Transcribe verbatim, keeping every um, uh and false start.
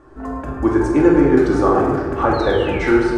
With its innovative design, high-tech features,